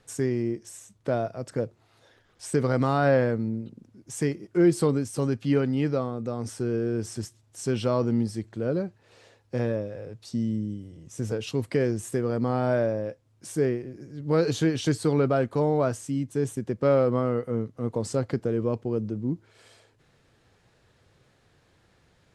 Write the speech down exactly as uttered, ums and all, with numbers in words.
C'est, c'est à- en tout cas, c'est vraiment, euh, c'est, eux, ils sont, des- sont des pionniers dans, dans ce, ce, ce genre de musique-là, là. Euh, puis c'est ça, je trouve que c'était vraiment. Euh, c'est, moi, je je suis sur le balcon assis, tu sais, c'était pas vraiment un, un- un concert que tu allais voir pour être debout.